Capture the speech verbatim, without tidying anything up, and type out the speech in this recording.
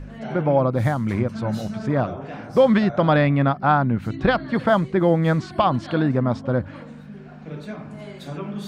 bevarade hemlighet som officiell. De vita marängerna är nu för trettiofemte gången spanska ligamästare.